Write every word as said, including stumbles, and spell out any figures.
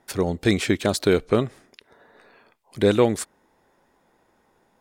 från Pingstkyrkan Stöpen. Det är långt